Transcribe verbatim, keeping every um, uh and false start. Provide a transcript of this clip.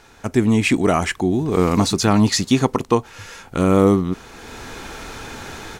aktivnější urážku na sociálních sítích a proto